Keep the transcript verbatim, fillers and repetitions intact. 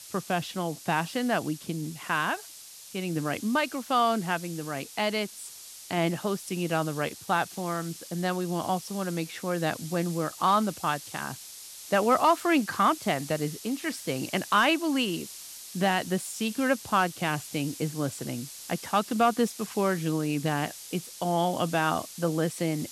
professional fashion that we can have, getting the right microphone, having the right edits, and hosting it on the right platforms. And then we will also want to make sure that when we're on the podcast, that we're offering content that is interesting. And I believe that the secret of podcasting is listening. I talked about this before, Julie, that it's all about the listen